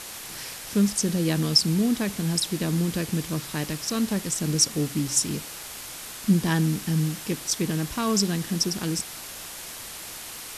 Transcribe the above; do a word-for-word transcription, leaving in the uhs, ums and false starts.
fünfzehnter Januar ist ein Montag, dann hast du wieder Montag, Mittwoch, Freitag, Sonntag ist dann das O B C. Und dann ähm, gibt es wieder eine Pause, dann kannst du es alles